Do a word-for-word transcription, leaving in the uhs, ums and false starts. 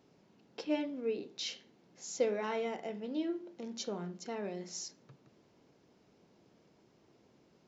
Kent Ridge Seraya Avenue and Chuan Terrace